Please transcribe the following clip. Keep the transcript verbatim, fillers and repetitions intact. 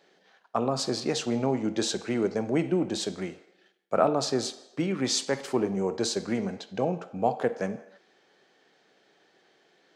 Allah says, yes, we know you disagree with them. We do disagree. But Allah says, be respectful in your disagreement. Don't mock at them.